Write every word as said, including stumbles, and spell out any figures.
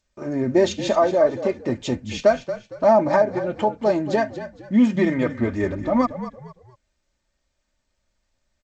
beş kişi ayrı ayrı tek tek çekmişler. Tamam mı? Her birini toplayınca yüz birim yapıyor diyelim. Tamam mı?